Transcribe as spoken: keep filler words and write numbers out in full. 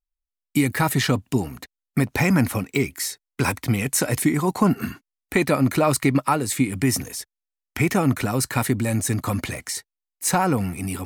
Ihr Coffeeshop boomt. Mit Payment von X bleibt mehr Zeit für Ihre Kunden. Peter und Klaus geben alles für Ihr Business. Peter und Klaus Kaffeeblends sind komplex. Zahlungen in Ihrem